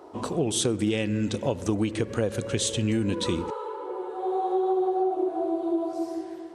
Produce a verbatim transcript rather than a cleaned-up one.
Also the end of the week of prayer for Christian unity.